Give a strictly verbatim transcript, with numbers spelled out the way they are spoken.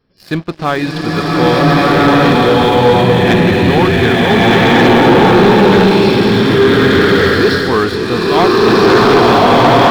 sympathized with the cause and ignored their own needs. This verse does not